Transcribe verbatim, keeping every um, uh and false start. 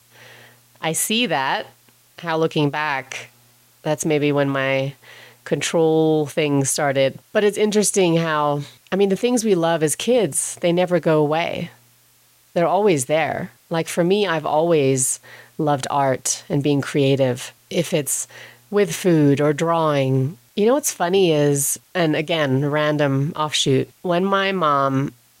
I see that, how looking back, that's maybe when my control thing started. But it's interesting how, I mean, the things we love as kids, they never go away. They're always there. Like for me, I've always loved art and being creative. If it's with food or drawing. You know what's funny is, and again, random offshoot, when my mom